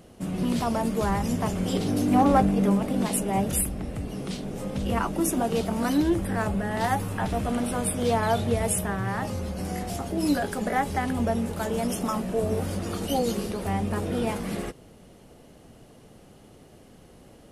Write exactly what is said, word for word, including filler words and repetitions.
minta bantuan tapi nyolot gitu, ngerti nggak sih guys? Ya aku sebagai teman kerabat atau teman sosial biasa, aku nggak keberatan ngebantu kalian semampu aku gitu kan, tapi ya